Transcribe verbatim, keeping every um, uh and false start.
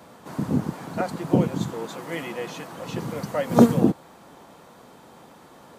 That's the boiler store, so really they should, they should put a frame of store.